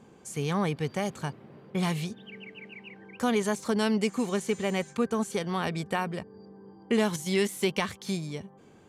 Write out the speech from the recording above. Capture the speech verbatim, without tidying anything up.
Céan est peut-être la vie. Quand les astronomes découvrent ces planètes potentiellement habitables, leurs yeux s'écarquillent.